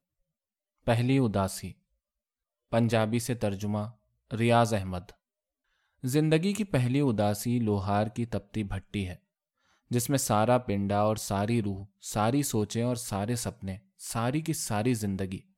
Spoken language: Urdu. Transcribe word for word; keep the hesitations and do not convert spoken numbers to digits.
پہلی اداسی، پنجابی سے ترجمہ ریاض احمد۔ زندگی کی پہلی اداسی لوہار کی تپتی بھٹی ہے، جس میں سارا پنڈا اور ساری روح، ساری سوچیں اور سارے سپنے، ساری کی ساری زندگی